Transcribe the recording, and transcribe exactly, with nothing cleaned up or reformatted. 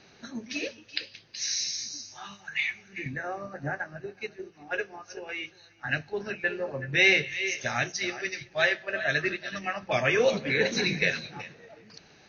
നോക്കി ആ അൽഹംദുലില്ലാഹ്, ഞാൻ ആലോചിക്കരുത് നാലു മാസമായി അനക്കൊന്നും ഇല്ലല്ലോ റബ്ബേ, സ്കാൻ ചെയ്യുമ്പോ ഇനി ഉപ്പായെ പോലെ തലതിരിഞ്ഞൊന്നും വേണം പറയോ പേടിച്ചിരിക്കാൻ.